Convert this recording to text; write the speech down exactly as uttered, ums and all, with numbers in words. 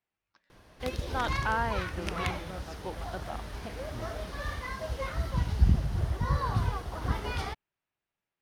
It's not I the one who spoke about him.